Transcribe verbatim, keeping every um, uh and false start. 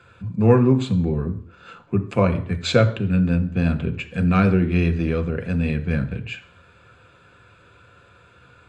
nor Luxembourg would fight except at an advantage, and neither gave the other any advantage.